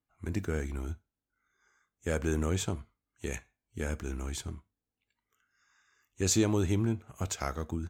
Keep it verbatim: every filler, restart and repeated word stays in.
Men det gør ikke noget. Jeg er blevet nøjsom. Ja, jeg er blevet nøjsom. Jeg ser mod himlen og takker Gud.